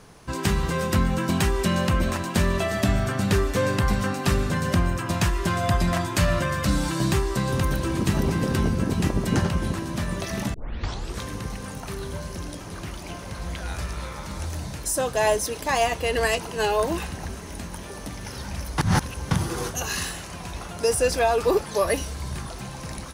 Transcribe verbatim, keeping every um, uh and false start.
So guys, we're kayaking right now. This is Real Boat Boy.